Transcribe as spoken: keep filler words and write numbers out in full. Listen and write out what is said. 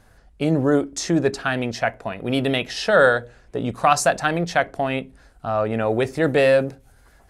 en route to the timing checkpoint. We need to make sure that you cross that timing checkpoint uh, you know, with your bib,